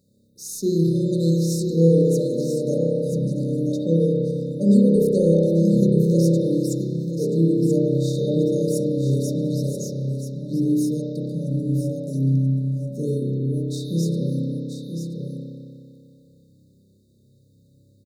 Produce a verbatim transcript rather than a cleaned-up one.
see how many stories and stories are told. And even if there are any hidden histories that you would like to share with us and listeners as we reflect upon the rich history, rich history.